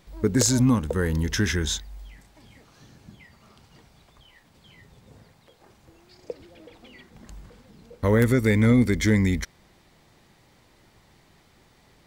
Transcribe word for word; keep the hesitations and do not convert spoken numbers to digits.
but this is not very nutritious. However, they know that during the